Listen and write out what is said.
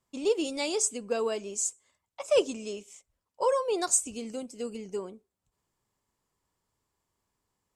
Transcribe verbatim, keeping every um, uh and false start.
Igellid yenna-as deg wawal-is: A tagellidt, ur umineɣ s tgeldunt d ugeldun.